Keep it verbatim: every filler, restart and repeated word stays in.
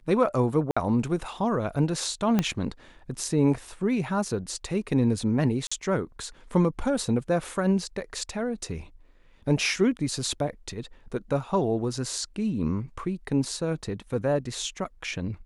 They were overwhelmed with horror and astonishment at seeing three hazards taken in as many strokes from a person of their friend's dexterity, and shrewdly suspected that the whole was a scheme preconcerted for their destruction.